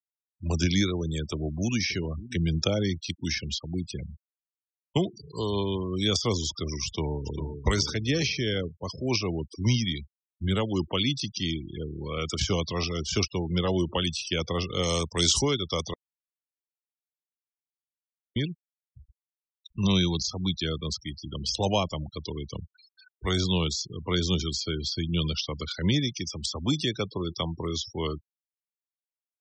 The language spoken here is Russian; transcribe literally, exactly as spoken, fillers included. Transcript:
моделирование этого будущего, комментарии к текущим событиям. Ну, э, я сразу скажу, что происходящее похоже вот в мире, в мировой политике, это все отражает, все, что в мировой политике отраж, э, происходит, это отражает мир. Ну и вот события, так сказать, там, слова, там, которые там произносятся, произносятся в Соединенных Штатах Америки, там, события, которые там происходят,